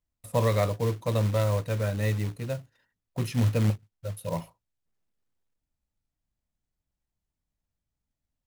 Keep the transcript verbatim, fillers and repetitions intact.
اتفرج على كرة قدم بقى واتابع نادي وكده. كنتش مهتم ده بصراحة.